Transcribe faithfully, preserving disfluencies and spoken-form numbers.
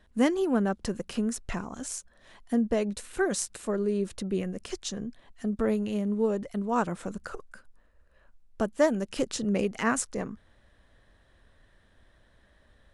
Then he went up to the king's palace, and begged first for leave to be in the kitchen and bring in wood and water for the cook. But then the kitchen maid asked him,